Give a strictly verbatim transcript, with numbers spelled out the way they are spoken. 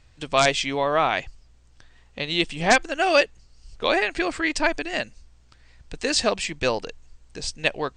device U R I. And if you happen to know it, go ahead and feel free to type it in. But this helps you build it, this network